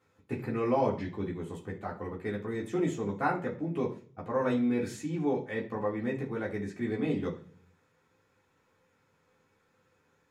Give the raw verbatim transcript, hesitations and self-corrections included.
tecnologico di questo spettacolo, perché le proiezioni sono tante, appunto la parola immersivo è probabilmente quella che descrive meglio.